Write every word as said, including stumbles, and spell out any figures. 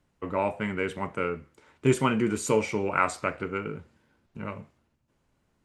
golfing. They just want the they just want to do the social aspect of it, you know.